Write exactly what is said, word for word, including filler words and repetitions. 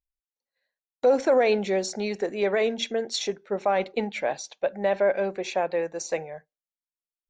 Both arrangers knew that the arrangements should provide interest but never overshadow the singer.